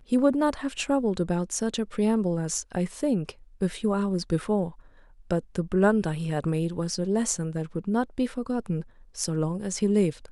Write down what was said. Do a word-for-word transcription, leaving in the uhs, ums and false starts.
He would not have troubled about such a preamble as, I think, a few hours before, but the blunder he had made was a lesson that would not be forgotten so long as he lived.